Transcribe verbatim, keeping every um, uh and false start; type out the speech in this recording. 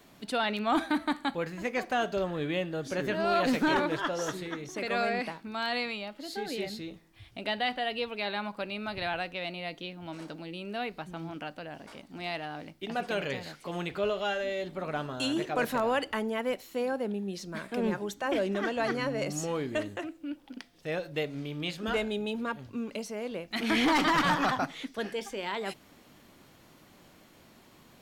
Mucho ánimo. Pues dice que está todo muy bien, los precios sí. muy asequibles, todo, sí. sí. Se pero, comenta. Eh, madre mía, pero todo sí, bien. Sí, sí. Encantada de estar aquí porque hablamos con Inma, que la verdad que venir aquí es un momento muy lindo y pasamos un rato, la verdad que muy agradable. Inma Torres, comunicóloga del programa. Y, de por favor, añade C E O de mí misma, que me ha gustado y no me lo añades. Muy bien. C E O de mí misma. De mí misma S L. Ponte S A ya.